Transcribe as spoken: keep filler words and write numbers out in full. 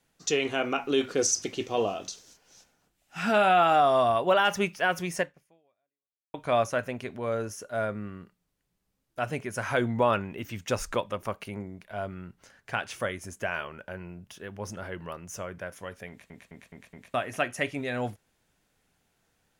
doing her Matt Lucas, Vicky Pollard? Oh, well, as we as we said before, podcast, I think it was. Um, I think it's a home run if you've just got the fucking um, catchphrases down, and it wasn't a home run. So therefore, I think like it's like taking the